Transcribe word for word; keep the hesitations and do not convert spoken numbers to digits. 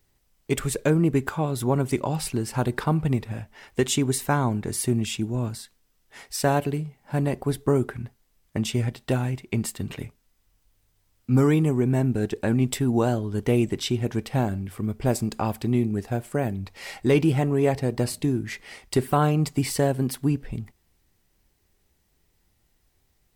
It was only because one of the ostlers had accompanied her that she was found as soon as she was. Sadly, her neck was broken, and she had died instantly. Marina remembered only too well the day that she had returned from a pleasant afternoon with her friend, Lady Henrietta d'Astouges, to find the servants weeping.